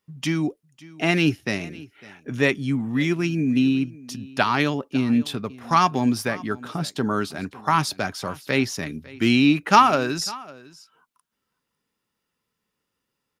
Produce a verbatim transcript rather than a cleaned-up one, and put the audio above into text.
do anything that you really need to dial into the problems that your customers and prospects are facing, because